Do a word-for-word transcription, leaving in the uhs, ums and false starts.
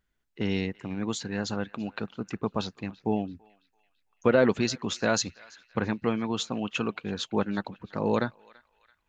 Eh, también me gustaría saber como qué otro tipo de pasatiempo fuera de lo físico usted hace. Por ejemplo, a mí me gusta mucho lo que es jugar en la computadora